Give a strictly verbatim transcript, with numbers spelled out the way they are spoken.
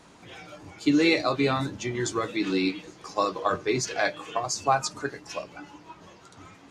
Keighley Albion Juniors Rugby League Club are based at Crossflatts Cricket Club.